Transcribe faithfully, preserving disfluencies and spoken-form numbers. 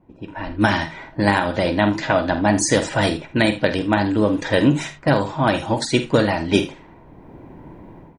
ที่ผ่านมาลาวได้นําเข้าน้ำมันเชื้อไฟในปริมาณรวมถึงเก้าร้อยหกสิบกว่าล้านลิตร